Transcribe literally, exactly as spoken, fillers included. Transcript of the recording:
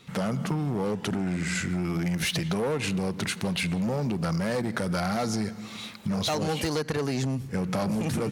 Tanto outros investidores de outros pontos do mundo, da América, da Ásia. Não é o tal multilateralismo. É o tal multilateralismo.